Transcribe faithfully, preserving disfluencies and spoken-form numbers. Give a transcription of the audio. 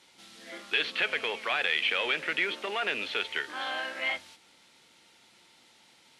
This typical Friday show introduced the Lennon sisters.